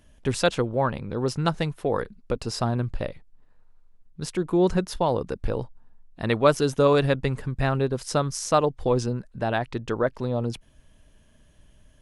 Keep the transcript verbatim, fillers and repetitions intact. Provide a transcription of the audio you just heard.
After such a warning, there was nothing for it but to sign and pay. Mister Gould had swallowed the pill, and it was as though it had been compounded of some subtle poison that acted directly on his